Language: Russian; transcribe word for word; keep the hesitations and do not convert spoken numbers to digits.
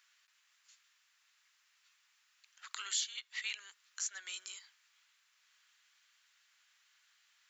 включи фильм знамение